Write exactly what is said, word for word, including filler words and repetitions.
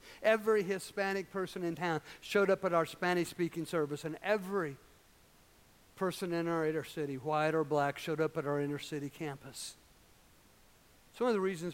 Every Hispanic person in town showed up at our Spanish-speaking service, and every person in our inner city, white or black, showed up at our inner city campus. It's one of the reasons